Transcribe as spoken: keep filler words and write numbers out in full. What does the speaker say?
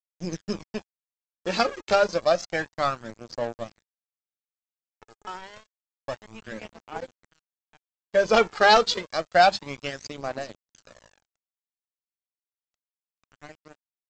How many times have I scared Carmen this whole time? Fucking great. Because I'm crouching, I'm crouching, you can't see my name.